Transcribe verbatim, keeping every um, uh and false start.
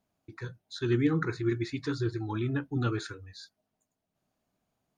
Se debieron recibir visitas desde Molina una vez al mes.